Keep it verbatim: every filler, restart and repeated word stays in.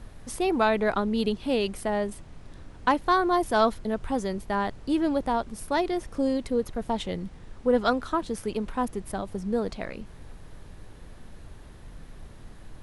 The same writer on meeting Haig says, "I found myself in a presence that, even without the slightest clue to its profession, would have unconsciously impressed itself as military."